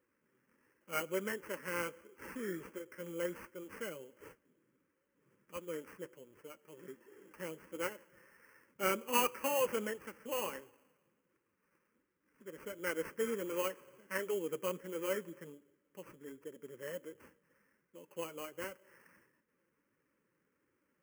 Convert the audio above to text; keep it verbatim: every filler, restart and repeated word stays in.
Uh, we're meant to have shoes that can lace themselves. I'm wearing slip-ons, so that probably counts for that. Um, our cars are meant to fly. We've got a certain amount of speed and the right angle with a bump in the road, you can possibly get a bit of air, but not quite like that.